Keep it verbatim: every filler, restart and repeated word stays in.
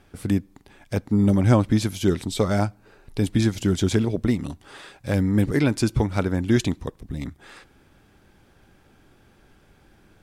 Fordi at når man hører om spiseforstyrrelsen, så er den spiseforstyrrelse jo selve problemet. Men på et eller andet tidspunkt har det været en løsning på et problem.